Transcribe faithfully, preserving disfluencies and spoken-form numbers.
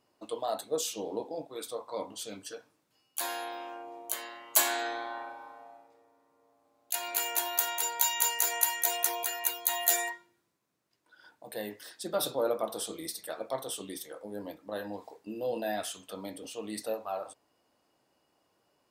automatico solo con questo accordo semplice. Ok, si passa poi alla parte solistica. La parte solistica, ovviamente, Brian Molko non è assolutamente un solista, ma